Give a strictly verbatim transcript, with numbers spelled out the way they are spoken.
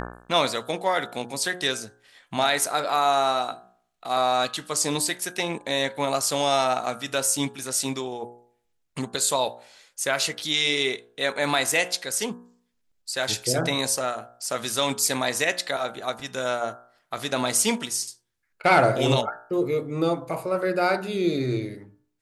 Não, mas eu concordo, com, com certeza. Mas a, a, a, tipo assim, eu não sei o que você tem é, com relação à, à vida simples assim do, do pessoal. Você acha que é, é mais ética, assim? Você O acha que que você é? tem essa, essa visão de ser mais ética, a, vi- a vida, a vida mais simples? Cara, Ou eu não? acho, eu, não, para falar a verdade.